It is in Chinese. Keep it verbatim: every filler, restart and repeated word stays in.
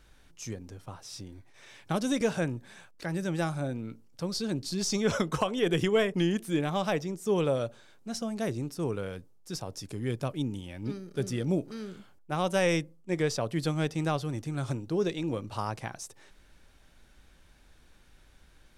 卷的发型，然后就是一个很感觉怎么讲，很同时很知心又很狂野的一位女子。然后她已经做了，那时候应该已经做了至少几个月到一年的节目，嗯嗯嗯、然后在那个小剧中会听到说你听了很多的英文 podcast。